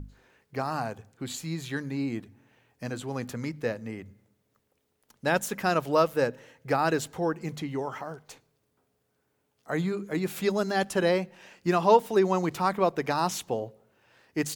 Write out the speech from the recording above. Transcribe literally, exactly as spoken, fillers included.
God who sees your need and is willing to meet that need. That's the kind of love that God has poured into your heart. Are you, are you feeling that today? You know, hopefully when we talk about the gospel, it's